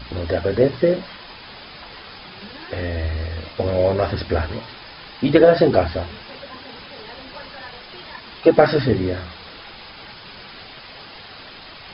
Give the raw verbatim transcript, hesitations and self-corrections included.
No te apetece eh, o no haces planes y te quedas en casa. ¿Qué pasa ese día?